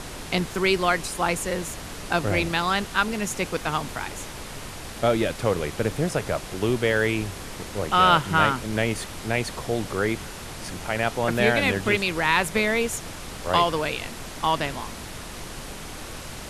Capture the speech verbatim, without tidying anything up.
and three large slices of right. green melon, I'm going to stick with the home fries. Oh, yeah, totally. But if there's like a blueberry, like uh-huh. a ni- nice nice cold grape, some pineapple in if there. If you're going to bring just... me raspberries, right. all the way in, all day long.